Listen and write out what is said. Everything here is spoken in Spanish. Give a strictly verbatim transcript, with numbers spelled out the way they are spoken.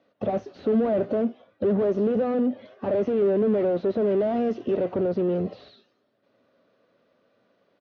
Tras su muerte, el juez Lidón ha recibido numerosos homenajes y reconocimientos.